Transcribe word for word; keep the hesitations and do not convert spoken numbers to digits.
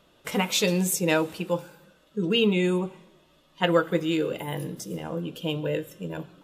connections, you know, people who we knew had worked with you, and, you know, you came with, you know,